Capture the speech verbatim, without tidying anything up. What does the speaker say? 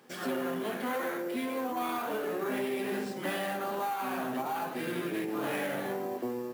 To the dark you are the greatest man alive, I do declare.